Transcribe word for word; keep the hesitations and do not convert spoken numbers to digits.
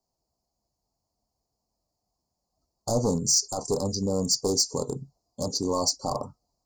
Evans, after engine knowing space flooded, and she lost power.